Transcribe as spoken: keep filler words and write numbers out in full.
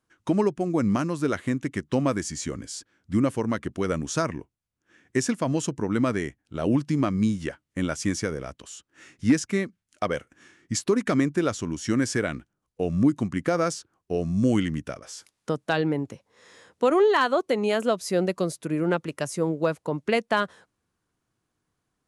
¿Cómo lo pongo en manos de la gente que toma decisiones, de una forma que puedan usarlo? Es el famoso problema de la última milla en la ciencia de datos. Y es que, a ver, históricamente las soluciones eran o muy complicadas o muy limitadas. Totalmente. Por un lado, tenías la opción de construir una aplicación web completa